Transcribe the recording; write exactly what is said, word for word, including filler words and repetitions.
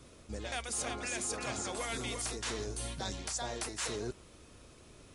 Me like I'm a blessed because the world needs it. Now you style this hill.